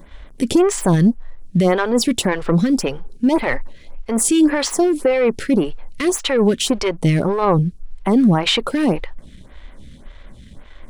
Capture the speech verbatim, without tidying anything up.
The king's son, then on his return from hunting, met her, and seeing her so very pretty, asked her what she did there alone, and why she cried.